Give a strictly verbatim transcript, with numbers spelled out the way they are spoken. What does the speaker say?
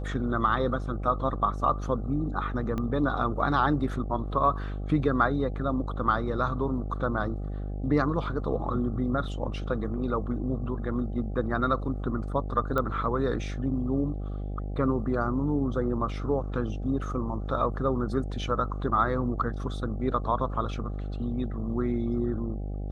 ان معايا مثلا ثلاث اربع ساعات فاضيين، احنا جنبنا وانا عندي في المنطقه في جمعيه كده مجتمعيه لها دور مجتمعي، بيعملوا حاجات طبعا، بيمارسوا انشطه جميله وبيقوموا بدور جميل جدا. يعني انا كنت من فتره كده من حوالي عشرين يوم كانوا بيعملوا زي مشروع تشجير في المنطقه وكده، ونزلت شاركت معاهم وكانت فرصه كبيره اتعرف على شباب كتير و